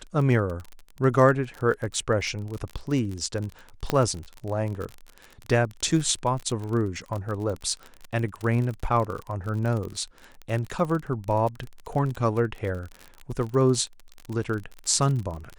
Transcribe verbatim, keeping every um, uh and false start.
A mirror regarded her expression with a pleased and pleasant languor, dabbed two spots of rouge on her lips and a grain of powder on her nose, and covered her bobbed, corn-colored hair with a rose-littered sunbonnet.